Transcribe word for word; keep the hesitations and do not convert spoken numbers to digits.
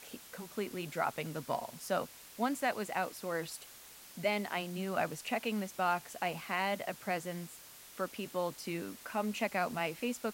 completely dropping the ball. So once that was outsourced, then I knew I was checking this box. I had a presence for people to come check out my Facebook